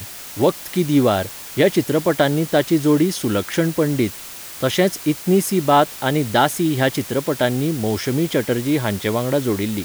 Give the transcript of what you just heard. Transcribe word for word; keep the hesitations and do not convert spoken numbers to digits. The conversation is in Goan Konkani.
वक्त की दीवार ह्या चित्रपटांनी ताची जोडी सुलक्षण पंडित, तशेंच इतनी सी बात आनी दासी ह्या चित्रपटांनी मौशमी चटर्जी हांचे वांगडा जोडिल्ली.